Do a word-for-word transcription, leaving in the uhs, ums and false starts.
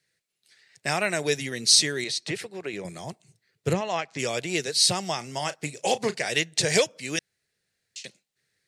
Now, I don't know whether you're in serious difficulty or not, but I like the idea that someone might be obligated to help you in